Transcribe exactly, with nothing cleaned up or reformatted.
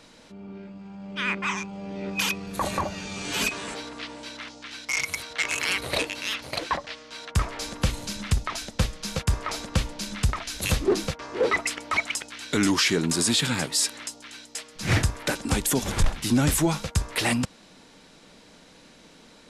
Lo schälen sie sich raus. Das neue Wort, die neue Voix, klang.